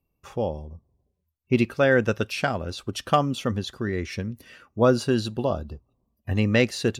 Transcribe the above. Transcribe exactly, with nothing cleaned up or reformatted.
fall. He declared that the chalice which comes from his creation was his blood, and he makes it